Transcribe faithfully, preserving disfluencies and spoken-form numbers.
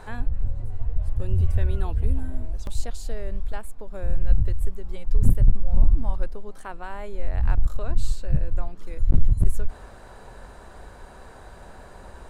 Hein? C'est pas une vie de famille non plus, là. On cherche une place pour euh, notre petite de bientôt sept mois. Mon retour au travail euh, approche, euh, donc euh, c'est sûr que